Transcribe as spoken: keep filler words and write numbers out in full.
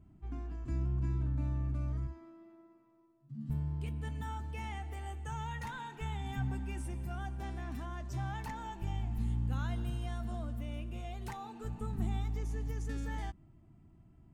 कितनों के दिल तोड़ोगे, अब किसको तन्हा छोड़ोगे, गालियां वो देंगे लोग तुम्हें जिस जिस से